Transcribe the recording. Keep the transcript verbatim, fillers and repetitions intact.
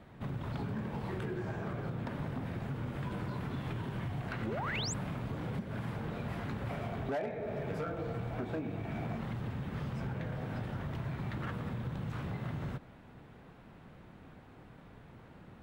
Ready? Yes, sir. Proceed.